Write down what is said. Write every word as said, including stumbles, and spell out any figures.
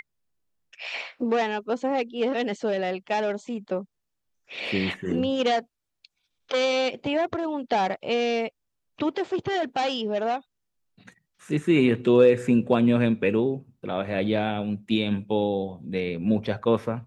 Bueno, cosas aquí de Venezuela, el calorcito. Sí, sí. Mira, te, te iba a preguntar, eh, tú te fuiste del país, ¿verdad? Sí, sí, yo estuve cinco años en Perú, trabajé allá un tiempo de muchas cosas